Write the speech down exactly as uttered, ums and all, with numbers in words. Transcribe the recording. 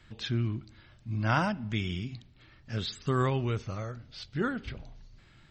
to not be as thorough with our spiritual.